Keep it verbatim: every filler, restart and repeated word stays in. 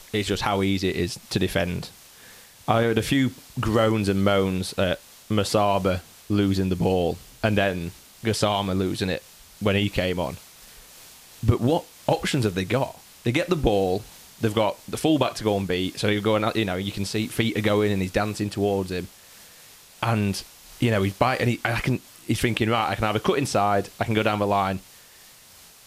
is just how easy it is to defend. I heard a few groans and moans at Masaba losing the ball and then Gassama losing it when he came on. But what options have they got? They get the ball, they've got the fullback to go and beat, so you're going, you know, you can see feet are going and he's dancing towards him. And, you know, he's biting, he, I can, he's thinking, right, I can either cut inside, I can go down the line.